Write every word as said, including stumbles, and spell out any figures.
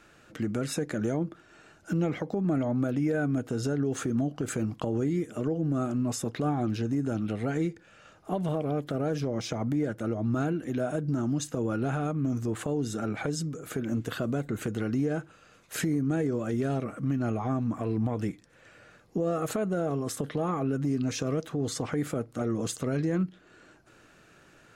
لبرسك اليوم أن الحكومة العمالية ما تزال في موقف قوي رغم أن استطلاعا جديدا للرأي أظهر تراجع شعبية العمال إلى أدنى مستوى لها منذ فوز الحزب في الانتخابات الفيدرالية في مايو أيار من العام الماضي. وأفاد الاستطلاع الذي نشرته صحيفة الأستراليان